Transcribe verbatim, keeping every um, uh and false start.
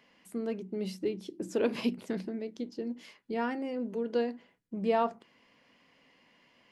Aslında gitmiştik sıra beklememek için. Yani burada bir hafta